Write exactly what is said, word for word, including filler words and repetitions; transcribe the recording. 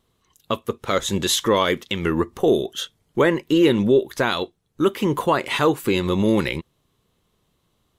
of the person described in the report. When Ian walked out, looking quite healthy in the morning,